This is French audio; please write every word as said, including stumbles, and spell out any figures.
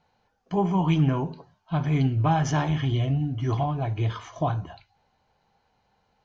Povorino avait une base aérienne durant la guerre froide.